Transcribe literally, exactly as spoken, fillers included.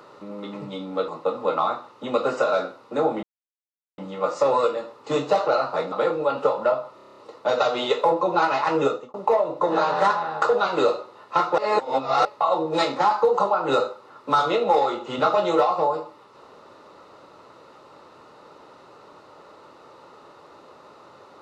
Mình nhìn mà Tuấn vừa nói, nhưng mà tôi sợ là nếu mà mình nhìn vào sâu hơn ấy, chưa chắc là phải mấy ông ăn trộm đâu. À, tại vì ông công an này ăn được thì không có ông công an khác không ăn được, hoặc là ông ngành khác cũng không ăn được, mà miếng mồi thì nó có nhiêu đó thôi.